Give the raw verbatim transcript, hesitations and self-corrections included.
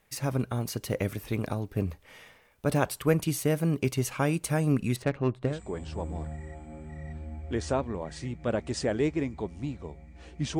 have an answer to everything, Alpin. But at twenty-seven, it is high time you settled down. En su amor. Les hablo así para que se alegren conmigo y su